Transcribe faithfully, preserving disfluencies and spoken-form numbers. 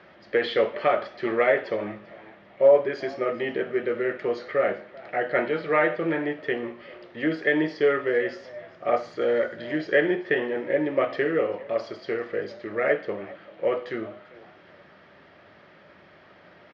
special part to write on. All this is not needed with the Virtual Scribe. I can just write on anything, use any surface as uh, use anything and any material as a surface to write on, or to